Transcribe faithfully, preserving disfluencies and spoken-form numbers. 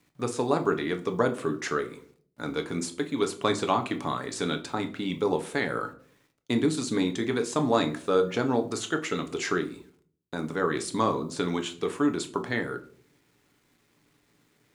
The celebrity of the breadfruit tree and the conspicuous place it occupies in a Taipei bill of fare induces me to give at some length a general description of the tree and the various modes in which the fruit is prepared.